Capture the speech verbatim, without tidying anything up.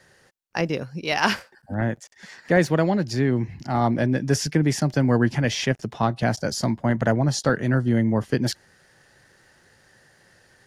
I do. Yeah. All right. Guys, what I want to do, um, and this is going to be something where we kind of shift the podcast at some point, but I want to start interviewing more fitness